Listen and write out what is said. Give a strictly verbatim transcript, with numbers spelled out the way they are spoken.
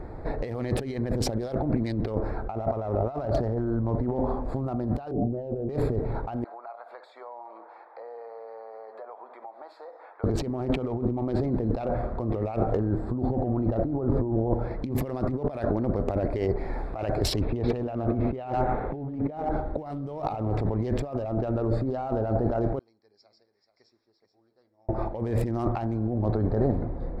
es honesto y es necesario dar cumplimiento a la palabra dada. Ese es el motivo fundamental. No obedece a ninguna reflexión eh, de los últimos meses. Lo que sí hemos hecho en los últimos meses es intentar controlar el flujo comunicativo, el flujo informativo para que, bueno, pues para que, para que se hiciese la noticia pública cuando a nuestro proyecto Adelante Andalucía, Adelante Cádiz, pues le interesase que se hiciese pública y no obedeciendo a ningún otro interés.